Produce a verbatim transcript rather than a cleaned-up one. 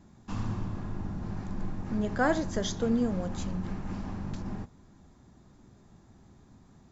мне кажется что не очень